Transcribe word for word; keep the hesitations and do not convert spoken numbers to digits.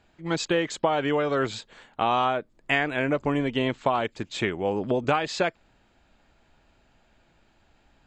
Mistakes by the Oilers uh, and ended up winning the game five to two. We'll, we'll dissect